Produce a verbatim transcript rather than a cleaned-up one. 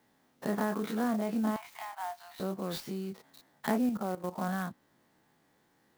پدر کوچولو اندکی مکث کرد و از دکتر پرسید: اگه این کارو بکنم